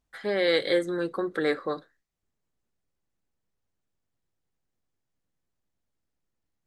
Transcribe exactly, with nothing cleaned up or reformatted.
que es muy complejo.